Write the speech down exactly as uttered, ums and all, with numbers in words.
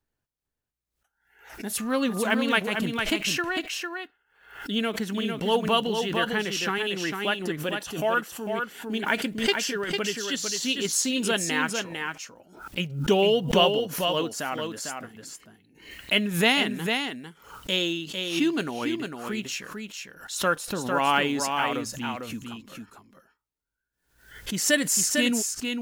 That's really. That's I mean, really, like I can, I mean, like picture, I can it, picture it. You know, because when you, know, you blow bubbles, you blow they're kind of shiny and reflective, but it's hard for me. I mean, I can picture it, but it's just it seems unnatural. A dull bubble floats out of this thing, and then then a humanoid creature starts to rise out of the cucumber. He said its skin.